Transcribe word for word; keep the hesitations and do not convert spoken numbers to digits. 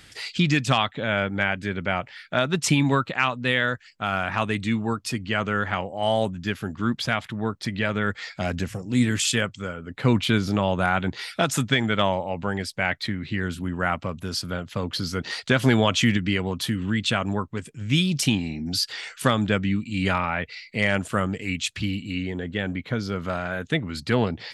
He did talk, uh, Matt did, about uh, the teamwork out there, uh, how they do work together, how all the different groups have to work together, uh, different leadership, the the coaches and all that. And that's the thing that I'll, I'll bring us back to here as we wrap up this event, folks, is that definitely want you to be able to reach out and work with the teams from W E I and from H P E. And again, because of, uh, I think it was Dylan